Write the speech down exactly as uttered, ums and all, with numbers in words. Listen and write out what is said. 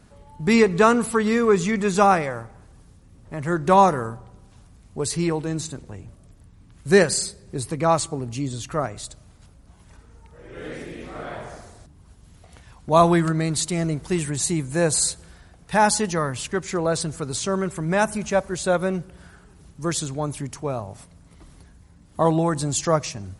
Be it done for you as you desire." And her daughter was healed instantly. This is the gospel of Jesus Christ. Praise be Christ. While we remain standing, please receive this passage, our scripture lesson for the sermon from Matthew chapter seven, verses one through twelve. Our Lord's instruction.